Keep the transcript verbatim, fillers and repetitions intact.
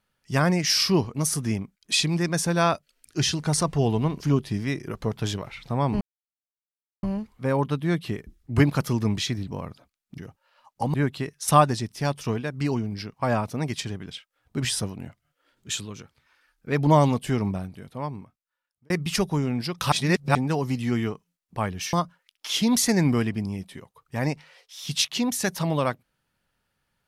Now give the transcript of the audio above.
Yani şu, nasıl diyeyim? Şimdi mesela Işıl Kasapoğlu'nun Flu T V röportajı var, tamam mı? Hı. Ve orada diyor ki, benim katıldığım bir şey değil bu arada diyor. Ama diyor ki sadece tiyatroyla bir oyuncu hayatını geçirebilir. Böyle bir şey savunuyor Işıl Hoca. Ve bunu anlatıyorum ben diyor, tamam mı? Ve birçok oyuncu karşılarında o videoyu paylaşıyor. Ama kimsenin böyle bir niyeti yok. Yani hiç kimse tam olarak